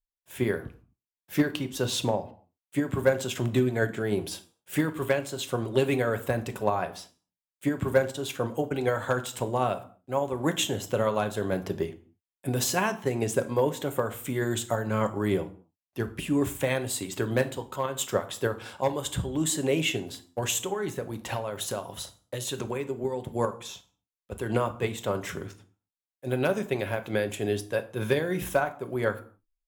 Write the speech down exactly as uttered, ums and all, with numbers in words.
Fear. Fear keeps us small. Fear prevents us from doing our dreams. Fear prevents us from living our authentic lives. Fear prevents us from opening our hearts to love and all the richness that our lives are meant to be. And the sad thing is that most of our fears are not real. They're pure fantasies. They're mental constructs. They're almost hallucinations or stories that we tell ourselves as to the way the world works, but they're not based on truth. And another thing I have to mention is that the very fact that we are